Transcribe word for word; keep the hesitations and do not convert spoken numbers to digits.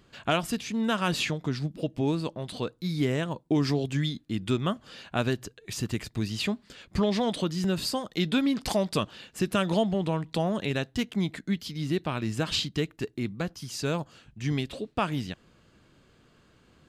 Alors c'est une narration que je vous propose entre hier, aujourd'hui et demain avec cette exposition, plongeant entre dix-neuf cents et deux mille trente. C'est un grand bond dans le temps et la technique utilisée par les architectes et bâtisseurs du métro parisien.